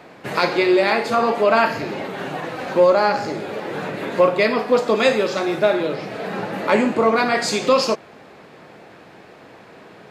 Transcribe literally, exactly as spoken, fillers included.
a quien le ha echado coraje, coraje, porque hemos puesto medios sanitarios. Hay un programa exitoso.